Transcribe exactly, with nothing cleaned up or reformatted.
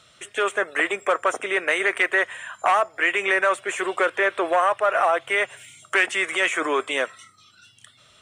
उसने breeding purpose के लिए नहीं रखे थे, आप ब्रीडिंग लेना उस पर शुरू करते हैं तो वहाँ पर आके पेचीदगियाँ शुरू होती हैं।